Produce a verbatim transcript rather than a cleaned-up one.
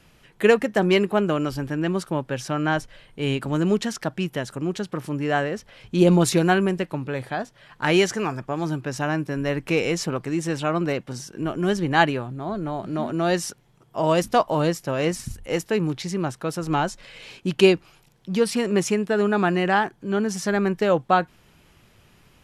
Creo que también cuando nos entendemos como personas, eh, como de muchas capitas, con muchas profundidades y emocionalmente complejas, ahí es que donde podemos empezar a entender que eso, lo que dices, Sharon, de pues no, no es binario, ¿no? No, no, no es o esto o esto, es esto y muchísimas cosas más. Y que yo me sienta de una manera no necesariamente opaca